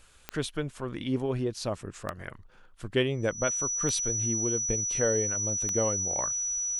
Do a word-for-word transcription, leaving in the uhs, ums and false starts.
Crispin for the evil he had suffered from him, forgetting that but for Crispin he would have been carrion a month ago and more.